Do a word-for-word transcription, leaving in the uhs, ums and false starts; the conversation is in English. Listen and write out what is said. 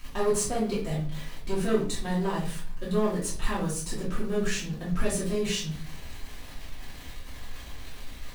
I would spend it then, devote my life and all its powers to the promotion and preservation